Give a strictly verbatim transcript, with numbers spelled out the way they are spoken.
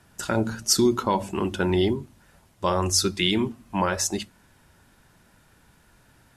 Trank zugekauften Unternehmen waren zudem meist nicht